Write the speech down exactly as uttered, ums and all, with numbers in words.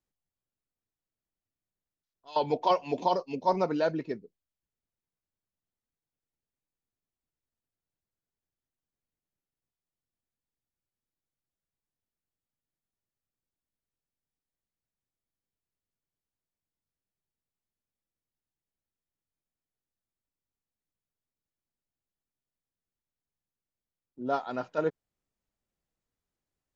اه، مقار... مقار... مقارنه باللي قبل كده. لا، انا اختلف.